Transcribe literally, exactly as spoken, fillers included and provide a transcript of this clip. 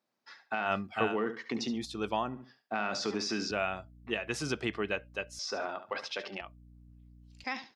Um, her uh, work continues to live on. Uh, so this is, uh, yeah, this is a paper that that's uh, worth checking out. Okay.